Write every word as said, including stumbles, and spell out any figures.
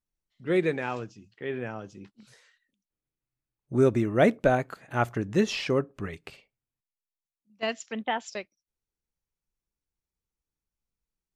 Great analogy. Great analogy. We'll be right back after this short break. That's fantastic.